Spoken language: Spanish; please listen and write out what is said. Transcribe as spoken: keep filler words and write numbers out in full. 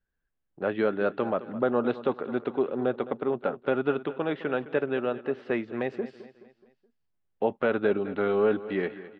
Ayudarle a tomar. Bueno, les toca, le toco- me toca preguntar, ¿perder tu conexión a internet durante seis meses o perder un dedo del pie?